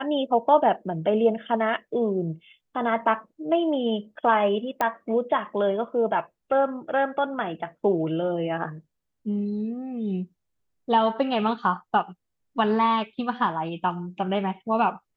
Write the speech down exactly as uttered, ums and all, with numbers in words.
อันนี้เขาก็แบบเหมือนไปเรียนคณะอื่นคณะตักไม่มีใครที่ตักรู้จักเลยก็คือแบบเริ่มเริ่มต้นใหม่จากศูนย์เลยอะค่ะอืมแล้วเป็นไงบ้างคะแบบวันแรกที่มหาลัยจำจำได้ไหมว่าแบบ